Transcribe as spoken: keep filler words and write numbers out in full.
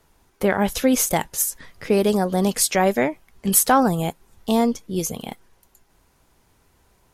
There are three steps: creating a Linux driver, installing it, and using it.